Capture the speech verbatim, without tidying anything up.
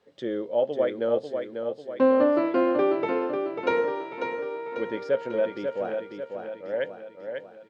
to all the white notes, all the white notes, with the exception of that B flat, B flat, all right, all right.